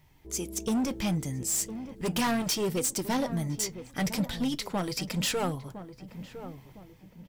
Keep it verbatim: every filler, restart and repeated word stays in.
its independence, the guarantee of its development, and complete quality control.